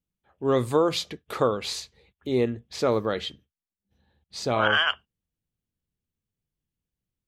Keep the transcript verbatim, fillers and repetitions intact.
reversed curse in Celebration. So wow.